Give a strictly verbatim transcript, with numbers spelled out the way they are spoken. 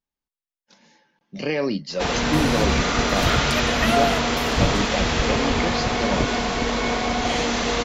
Realitza l'estudi de la identitat subjectiva, habilitats tècniques i teòriques.